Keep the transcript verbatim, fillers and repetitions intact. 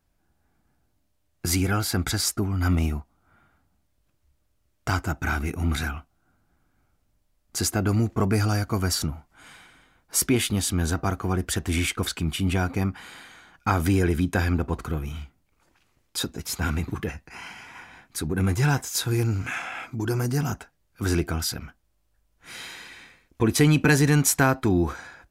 Zíral jsem přes stůl na Miu. Táta právě umřel. Cesta domů proběhla jako ve snu. Spěšně jsme zaparkovali před žižkovským činžákem a vyjeli výtahem do podkroví. Co teď s námi bude? Co budeme dělat? Co jen budeme dělat? Vzlikal jsem. Policejní prezident států